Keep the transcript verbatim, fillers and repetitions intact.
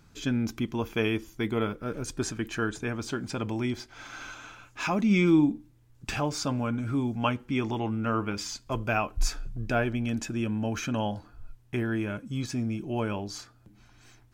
Christians, people of faith, they go to a, a specific church, they have a certain set of beliefs. How do you tell someone who might be a little nervous about diving into the emotional area using the oils?